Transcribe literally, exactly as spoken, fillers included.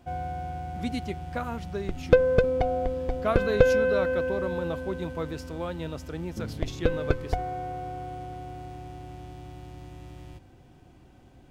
Видите, каждое чудо, каждое чудо, о котором мы находим повествование на страницах Священного Писания,